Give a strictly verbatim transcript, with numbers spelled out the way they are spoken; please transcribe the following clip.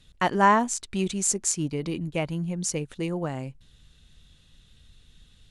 At last Beauty succeeded in getting him safely away.